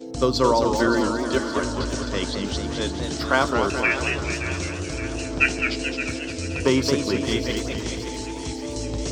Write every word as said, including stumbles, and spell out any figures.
Those are all very different takes. And Traveler basically